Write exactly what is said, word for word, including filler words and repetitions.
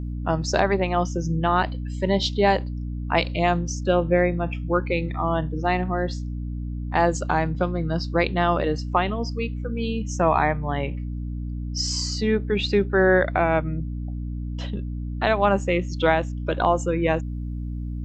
Um, so everything else is not finished yet. I am still very much working on Design a Horse. As I'm filming this right now, it is finals week for me, so I'm like super, super, um, I don't want to say stressed, but also yes,